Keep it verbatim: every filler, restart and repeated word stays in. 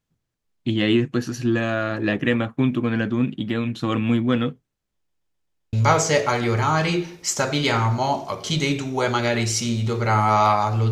Y ahí después haces la, la crema junto con el atún y queda un sabor muy bueno. In base agli orari stabiliamo chi dei due magari si dovrà